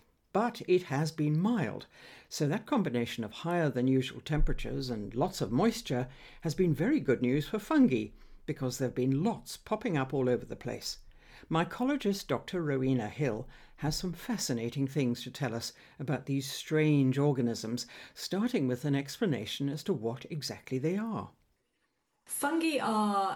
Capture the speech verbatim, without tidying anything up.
But it has been mild, so that combination of higher than usual temperatures and lots of moisture has been very good news for fungi, because there have been lots popping up all over the place. Mycologist Doctor Rowena Hill has some fascinating things to tell us about these strange organisms, starting with an explanation as to what exactly they are. Fungi are